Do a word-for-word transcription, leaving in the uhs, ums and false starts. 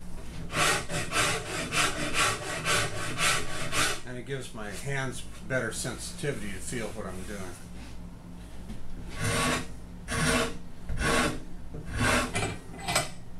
And it gives my hands better sensitivity to feel what I'm doing.